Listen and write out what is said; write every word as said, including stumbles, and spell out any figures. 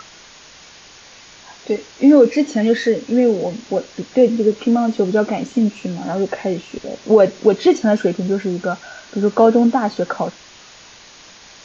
对，因为我之前就是因为我我对这个乒乓球比较感兴趣嘛，然后就开始学。我我之前的水平就是一个，比如说高中、大学考